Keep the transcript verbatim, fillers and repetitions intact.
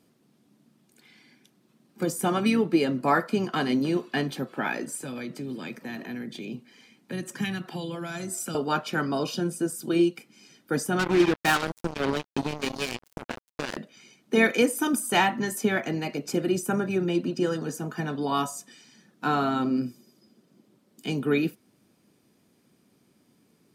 For some of you, will be embarking on a new enterprise. So I do like that energy. But it's kind of polarized, so watch your emotions this week. For some of you, you're balancing your yin and yang. Good. There is some sadness here and negativity. Some of you may be dealing with some kind of loss um, and grief.